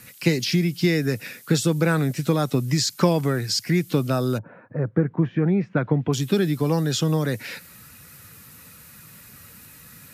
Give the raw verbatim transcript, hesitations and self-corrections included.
che ci richiede questo brano intitolato Discover, scritto dal eh, percussionista, compositore di colonne sonore